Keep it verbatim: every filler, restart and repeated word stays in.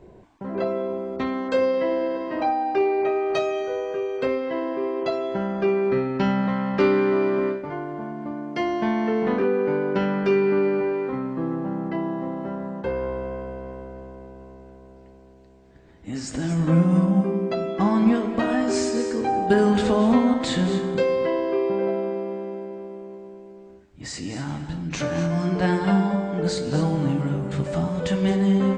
Is there room on your bicycle built for two? You see, I've been traveling down this lonely road for far too many